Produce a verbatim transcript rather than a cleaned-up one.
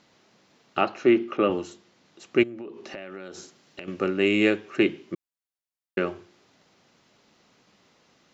Artillery Close, Springwood Terrace and Berlayer Creek Mangrove Trail.